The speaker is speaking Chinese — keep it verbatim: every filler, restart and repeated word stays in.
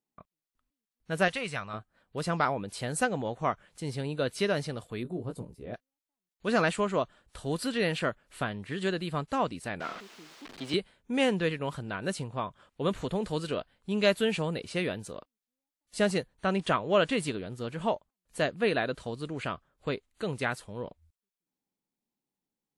那在这一讲呢，我想把我们前三个模块进行一个阶段性的回顾和总结。我想来说说投资这件事儿反直觉的地方到底在哪儿，以及面对这种很难的情况，我们普通投资者应该遵守哪些原则。相信当你掌握了这几个原则之后，在未来的投资路上会更加从容。